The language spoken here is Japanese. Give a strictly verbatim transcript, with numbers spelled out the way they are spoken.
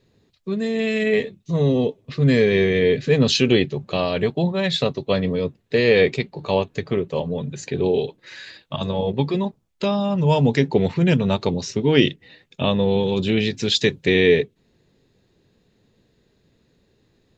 船の、船、船の種類とか、旅行会社とかにもよって結構変わってくるとは思うんですけど、あの、僕乗ったのはもう結構もう船の中もすごい、あの、充実してて、